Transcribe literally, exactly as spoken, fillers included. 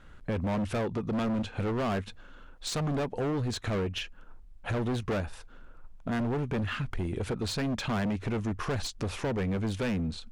Edmond felt that the moment had arrived, summoned up all his courage, held his breath, and would have been happy if at the same time he could have repressed the throbbing of his veins.